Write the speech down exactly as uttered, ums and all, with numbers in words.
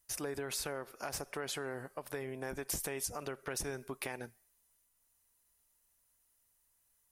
later served as a treasurer of the United States under President Buchanan.